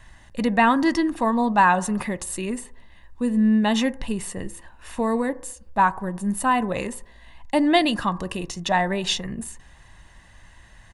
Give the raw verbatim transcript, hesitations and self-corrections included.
It abounded in formal bows and courtesies, with measured paces, forwards, backwards, and sideways, and many complicated gyrations.